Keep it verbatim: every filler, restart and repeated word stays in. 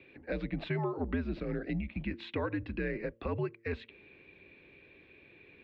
as a consumer or business owner, and you can get started today at Public S Q.